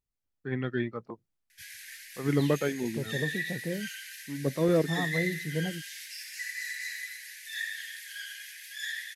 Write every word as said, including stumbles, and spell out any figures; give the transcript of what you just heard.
कहीं ना कहीं का तो। अभी लंबा टाइम हो तो गया चलो फिर चलते हैं। है। बताओ यार हाँ कब। वही चीज़ है ना।